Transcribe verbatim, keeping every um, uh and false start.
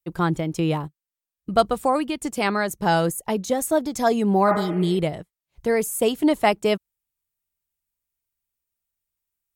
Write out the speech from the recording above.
content to you. But before we get to Tamara's posts, I'd just love to tell you more about Native. They're a safe and effective